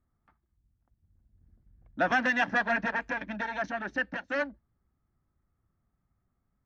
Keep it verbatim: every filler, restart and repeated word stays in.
L'avant-dernière fois qu'on était resté avec une délégation de sept personnes,